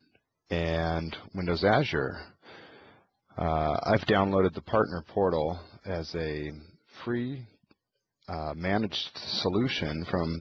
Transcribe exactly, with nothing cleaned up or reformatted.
and Windows Azure. Uh, I've downloaded the Partner Portal as a free uh, managed solution from